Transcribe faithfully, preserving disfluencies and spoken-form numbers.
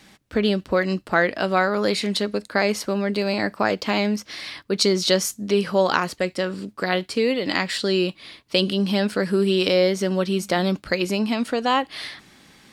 pretty important part of our relationship with Christ when we're doing our quiet times, which is just the whole aspect of gratitude and actually thanking him for who he is and what he's done and praising him for that.